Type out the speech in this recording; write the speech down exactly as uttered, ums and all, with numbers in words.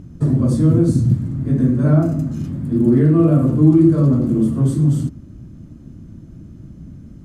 Ocupaciones que tendrá el gobierno de la República durante los próximos